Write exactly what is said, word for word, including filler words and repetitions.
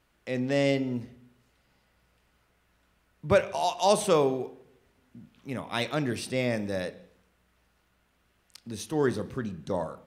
And then, but also, you know, I understand that the stories are pretty dark.